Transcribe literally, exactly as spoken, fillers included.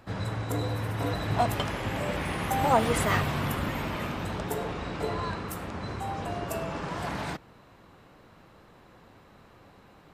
呃，不好意思啊。